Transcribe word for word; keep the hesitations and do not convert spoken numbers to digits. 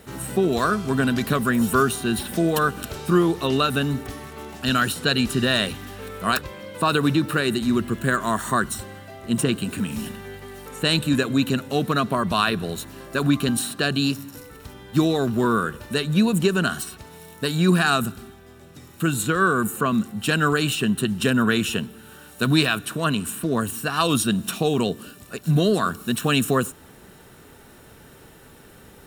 four. We're going to be covering verses four through eleven in our study today. All right. Father, we do pray that you would prepare our hearts in taking communion. Thank you that we can open up our Bibles, that we can study your word that you have given us, that you have preserved from generation to generation, that we have twenty-four thousand total, more than twenty-four thousand